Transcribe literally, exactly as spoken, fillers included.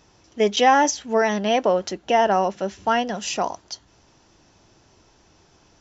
The Jazz were unable to get off a final shot.